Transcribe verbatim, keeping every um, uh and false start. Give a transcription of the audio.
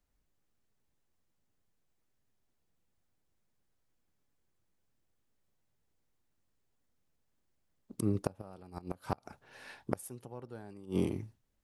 انت فعلا عندك حق. بس انت برضو يعني